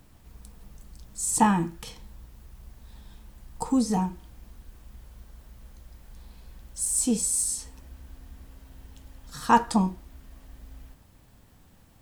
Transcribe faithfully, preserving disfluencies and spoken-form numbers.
cinq. Cousin. six. Raton.